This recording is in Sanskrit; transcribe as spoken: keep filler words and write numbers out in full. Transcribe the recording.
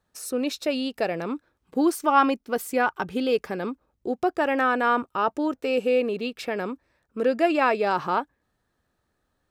सुनिश्चयीकरणं, भूस्वामित्वस्य अभिलेखनम्, उपकरणानाम् आपूर्तेः निरीक्षणं, मृगयायाः